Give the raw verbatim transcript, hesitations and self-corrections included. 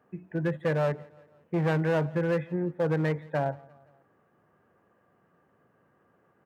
to the steroids. He's under observation for the next hour.